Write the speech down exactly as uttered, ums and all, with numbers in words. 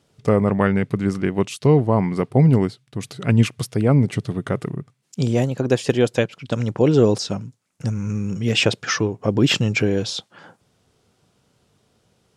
нормальные подвезли. Вот что вам запомнилось? Потому что они же постоянно что-то выкатывают. Я никогда всерьез TypeScript не пользовался. Я сейчас пишу обычный джей эс.